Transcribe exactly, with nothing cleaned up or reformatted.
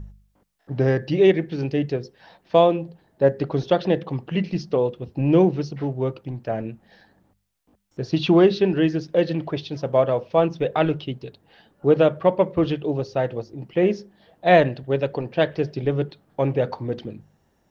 The D A representatives found that the construction had completely stalled with no visible work being done. The situation raises urgent questions about how funds were allocated, whether proper project oversight was in place, and whether contractors delivered on their commitment.